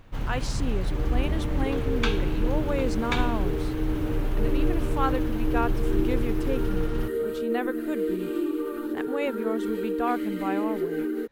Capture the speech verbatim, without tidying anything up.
I see as plain as plain can be that your way is not ours, and that even if Father could be God to forgive your taking, which he never could be, that way of yours would be darkened by our way.